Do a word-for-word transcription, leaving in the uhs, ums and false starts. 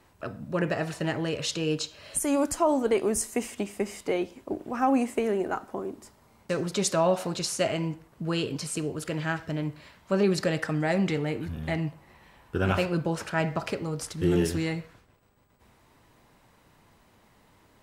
worry about everything at a later stage. So you were told that it was fifty fifty. How were you feeling at that point? It was just awful, just sitting, waiting to see what was going to happen and whether he was going to come round, really. Yeah. And but then I think I... we both cried bucket loads, to be yeah. honest with you.